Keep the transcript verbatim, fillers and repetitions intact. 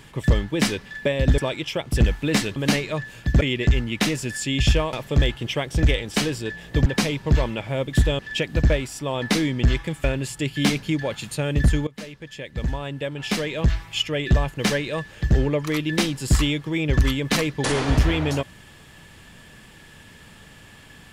Microphone wizard, bare look like you're trapped in a blizzard. Terminator, feed it in your gizzard. See you sharp out for making tracks and getting slizzard. The, the paper, I'm the herb extern. Check the bass line booming, you can furn a sticky icky. Watch it turn into a vapor. Check the mind demonstrator, straight life narrator. All I really need to see a greenery and paper where we're dreaming of.